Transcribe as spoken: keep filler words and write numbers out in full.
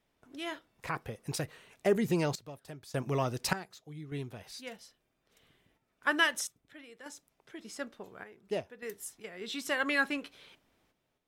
Yeah. Cap it and say everything else above ten percent will either tax or you reinvest. Yes. And that's pretty, that's pretty simple, right? Yeah. But it's, yeah, as you said, I mean, I think